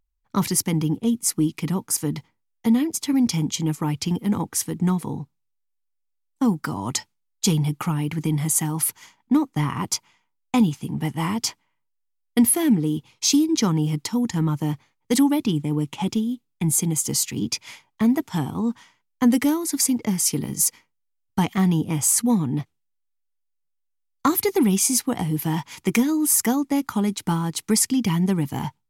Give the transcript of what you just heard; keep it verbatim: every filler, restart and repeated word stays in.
after spending Eights Week at Oxford, announced her intention of writing an Oxford novel. "Oh God," Jane had cried within herself, "not that. Anything but that." And firmly she and Johnny had told her mother that already there were Keddy and Sinister Street and The Pearl and The Girls of Saint Ursula's by Annie S. Swan. After the races were over, the girls sculled their college barge briskly down the river,